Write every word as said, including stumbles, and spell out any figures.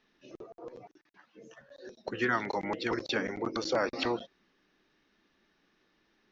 kugira ngo mujye murya imbuto zacyo